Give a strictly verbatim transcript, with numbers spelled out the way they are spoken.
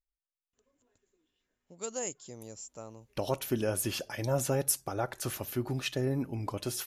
Ugaдай, кем я стану. Dort will er sich einerseits Balak zur Verfügung stellen, um Gottes